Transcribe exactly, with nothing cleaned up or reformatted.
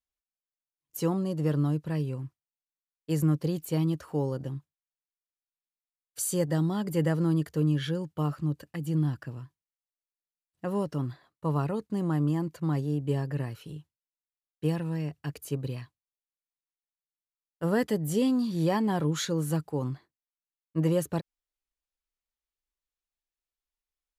Темный дверной проем. Изнутри тянет холодом. Все дома, где давно никто не жил, пахнут одинаково. Вот он, поворотный момент моей биографии. первое октября. В этот день я нарушил закон. Две спортивные